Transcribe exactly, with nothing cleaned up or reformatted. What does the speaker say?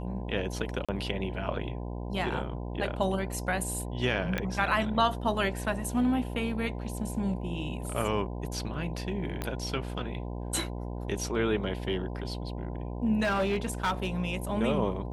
Yeah, it's like the uncanny valley. Yeah, you know? Yeah. Like Polar Express. Yeah, oh exactly. God, I love Polar Express. It's one of my favorite Christmas movies. Oh, it's mine too. That's so funny. It's literally my favorite Christmas movie. No, you're just copying me. It's only... No.